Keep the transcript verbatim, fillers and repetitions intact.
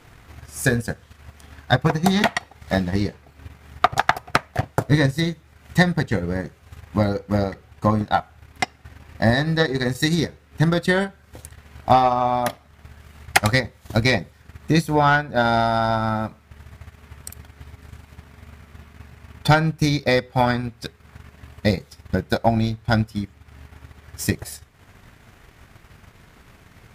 sensor. I put it here and here. You can see temperature will, will, will going up. And uh, you can see here, temperature, uh, okay, again, this one, uh, twenty-eight point eight, but only twenty-six.